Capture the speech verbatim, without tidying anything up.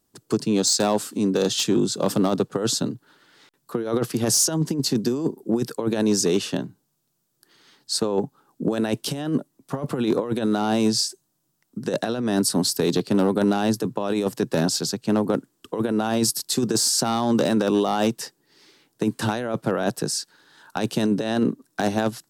putting yourself in the shoes of another person. Choreography has something to do with organization. So when I can properly organize the elements on stage, I can organize the body of the dancers, I can orga- organize to the sound and the light, the entire apparatus. I can then, I have